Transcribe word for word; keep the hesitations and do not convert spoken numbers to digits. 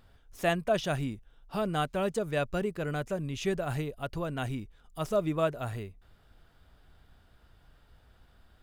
सॅन्ताशाही हा नाताळच्या व्यापारीकरणाचा निषेध आहे अथवा नाही असा विवाद आहे.